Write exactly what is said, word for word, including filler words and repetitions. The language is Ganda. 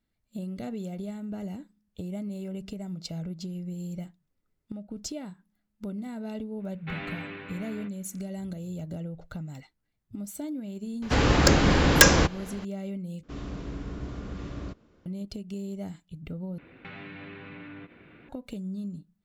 Engabi yali ambala era neeyolekera mu kyalo gy'ebeera. Mu kutya bonna abaaliwo badduka era yo n'esigala nga yeeyagala okukamala. Mu ssanyu eringi eddoboozi lyayo n'etegeera eddoboozi ko kennyini